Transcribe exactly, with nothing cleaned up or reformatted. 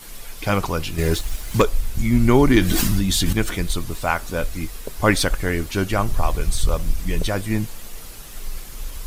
chemical engineers. But you noted the significance of the fact that the party secretary of Zhejiang province, um, Yuan Jiajun,